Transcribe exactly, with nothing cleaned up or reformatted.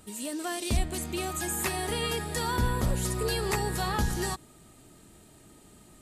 В январе пусть бьется серый дождь к нему в окно.